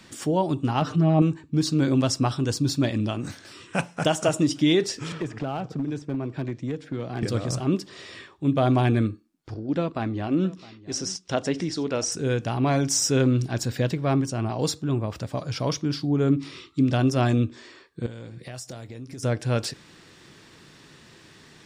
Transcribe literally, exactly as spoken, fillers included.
Vor- und Nachnamen müssen wir irgendwas machen, das müssen wir ändern. Dass das nicht geht, ist klar, zumindest wenn man kandidiert für ein ja. solches Amt. Und bei meinem Bruder, beim Jan, ist es tatsächlich so, dass äh, damals, ähm, als er fertig war mit seiner Ausbildung, war auf der Fa- Schauspielschule, ihm dann sein äh, erster Agent gesagt hat,